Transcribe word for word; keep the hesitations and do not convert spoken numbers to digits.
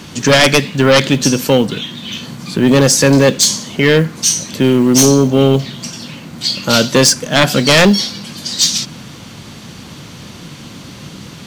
drag it directly to the folder. So we're going to send it here to removable uh, disk F again.